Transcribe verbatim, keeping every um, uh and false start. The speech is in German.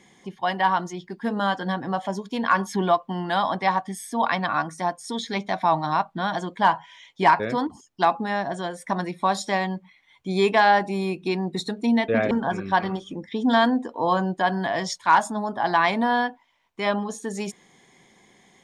Die Freunde haben sich gekümmert und haben immer versucht, ihn anzulocken, ne? Und der hatte so eine Angst, der hat so schlechte Erfahrungen gehabt, ne? Also klar, Jagdhund, okay. glaub mir, also das kann man sich vorstellen, die Jäger, die gehen bestimmt nicht nett ja, mit ihm, also gerade nicht in Griechenland. Und dann äh, Straßenhund alleine, der musste sich